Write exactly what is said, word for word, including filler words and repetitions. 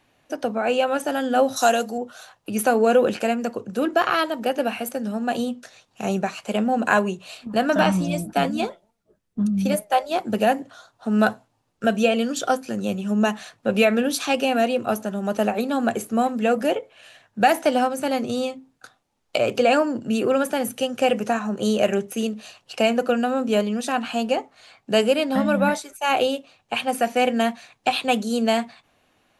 طبيعية مثلا لو خرجوا يصوروا الكلام ده كله، دول بقى انا بجد بحس ان هما ايه، يعني بحترمهم قوي. لما بقى في ناس محترمين، أيوة. تانية، في ناس أمم. تانية بجد هما ما بيعلنوش اصلا، يعني هما ما بيعملوش حاجة يا مريم اصلا، هما طالعين هما اسمهم بلوجر، بس اللي هو مثلا ايه، آه، تلاقيهم بيقولوا مثلا سكين كير بتاعهم ايه، الروتين، الكلام ده كله، انهم ما بيعلنوش عن حاجة. ده غير ان هم أيوة. اربعة وعشرين ساعة ايه، احنا سافرنا، احنا جينا،